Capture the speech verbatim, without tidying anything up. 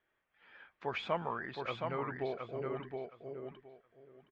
For summaries For of summaries notable of old, notable old, old